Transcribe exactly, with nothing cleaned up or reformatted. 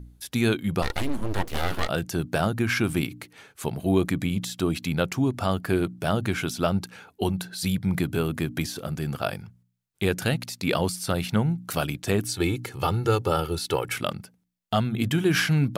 Der über hundert Jahre alte Bergische Weg vom Ruhrgebiet durch die Naturparke Bergisches Land und Siebengebirge bis an den Rhein. Er trägt die Auszeichnung Qualitätsweg Wanderbares Deutschland. Am idyllischen